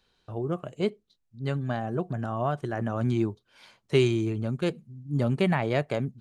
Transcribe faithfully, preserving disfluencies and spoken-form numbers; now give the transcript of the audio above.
hữu rất là ít, nhưng mà lúc mà nợ thì lại nợ nhiều. Thì những cái những cái này á, cảm